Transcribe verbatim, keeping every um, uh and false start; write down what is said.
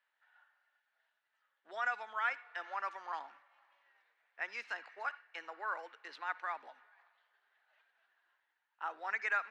One of them right and one of them wrong. And you think, what in the world is my problem? I want to get up